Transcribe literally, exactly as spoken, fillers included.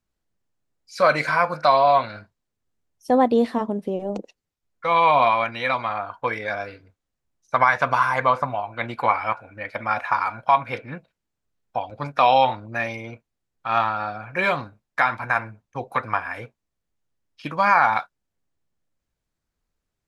สวัสดีครับคุณตองสวัสดีค่ะคุณฟิลก็วันนี้เรามาคุยอะไรสบายสบายเบาสมองกันดีกว่าครับผมอยากจะมาถามความเห็นของคุณตองในอ่าเรื่องการพนันถูกกฎหมายคิดว่า